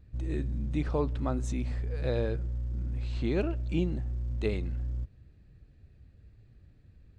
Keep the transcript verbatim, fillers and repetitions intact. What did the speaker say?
Die holt man sich äh, hier in den